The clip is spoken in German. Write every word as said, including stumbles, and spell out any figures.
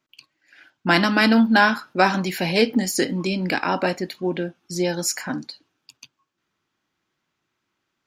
Meiner Meinung nach waren die Verhältnisse, in denen gearbeitet wurde, sehr riskant.